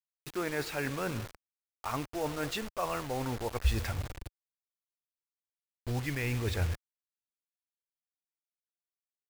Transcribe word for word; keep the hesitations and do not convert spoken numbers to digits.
그리스도인의 삶은 안고 없는 찐빵을 먹는 것과 비슷합니다. 목이 메인 거잖아요.